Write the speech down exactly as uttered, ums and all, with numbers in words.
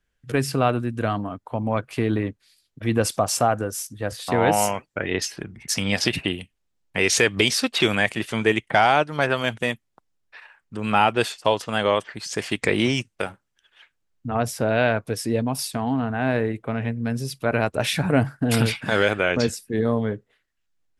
para esse lado de drama, como aquele Vidas Passadas. Já assistiu esse? Nossa, esse sim, assisti. Esse é bem sutil, né? Aquele filme delicado, mas ao mesmo tempo, do nada, solta um negócio que você fica, eita. Nossa, é, a pessoa- e emociona, né? E quando a gente menos espera, já tá chorando É com verdade. esse filme.